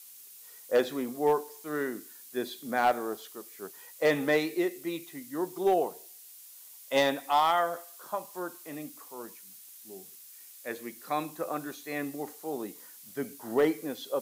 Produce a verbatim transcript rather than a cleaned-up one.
as we work through this matter of Scripture. And may it be to your glory and our comfort and encouragement, Lord, as we come to understand more fully the greatness of